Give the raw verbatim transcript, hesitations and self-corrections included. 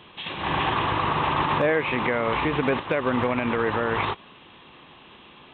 There she goes. She's a bit stubborn going into reverse.